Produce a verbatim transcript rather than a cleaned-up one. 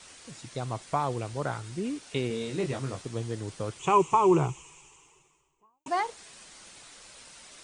si chiama Paola Morandi e le diamo il nostro benvenuto. Ciao Paola!